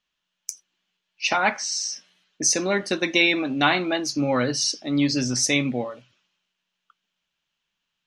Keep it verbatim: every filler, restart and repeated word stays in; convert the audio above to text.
Shaxx is similar to the game Nine Men's Morris and uses the same board.